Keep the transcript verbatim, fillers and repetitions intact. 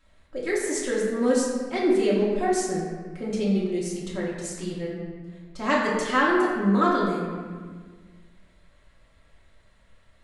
"But your sister is the most enviable person," continued Lucy, turning to Stephen, "to have the talent of modelling."